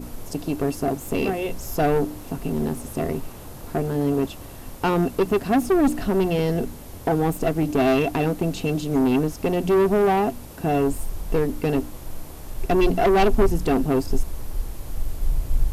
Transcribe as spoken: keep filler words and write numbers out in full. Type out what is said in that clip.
to keep ourselves safe. Right. So fucking unnecessary. Pardon my language. Um, if a customer is coming in almost every day, I don't think changing your name is going to do a whole lot, because they're going to, I mean, a lot of places don't post